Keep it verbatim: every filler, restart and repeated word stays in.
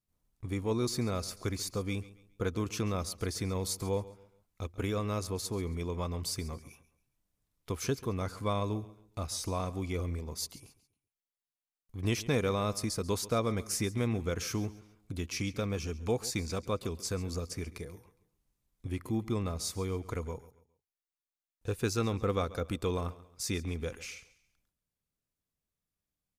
Vyvolil si nás v Kristovi, predurčil nás pre synovstvo a prijal nás vo svojom milovanom synovi. To všetko na chválu a slávu jeho milosti. V dnešnej relácii sa dostávame k siedmemu veršu, kde čítame, že Boh Syn zaplatil cenu za cirkev. Vykúpil nás svojou krvou. Efezanom prvá kapitola, siedmy verš.